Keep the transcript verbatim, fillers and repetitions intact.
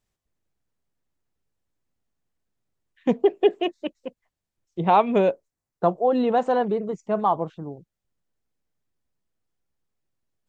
يا عم، طب قول لي مثلا بيلبس كام مع برشلونة؟